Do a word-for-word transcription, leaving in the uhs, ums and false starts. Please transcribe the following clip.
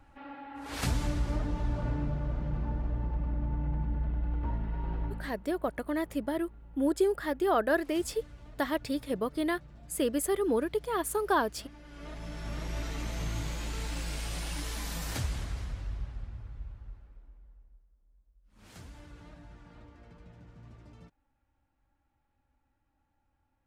ଖାଦ୍ୟ କଟକଣା ଥିବାରୁ ମୁଁ ଯେଉଁ ଖାଦ୍ୟ ଅର୍ଡର ଦେଇଛି ତାହା ଠିକ୍ ହେବ କି ନା ସେ ବିଷୟରେ ମୋର ଟିକେ ଆଶଙ୍କା ଅଛି।